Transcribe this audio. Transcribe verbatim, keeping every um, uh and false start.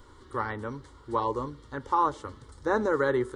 grind them, weld them, and polish them. Then they're ready for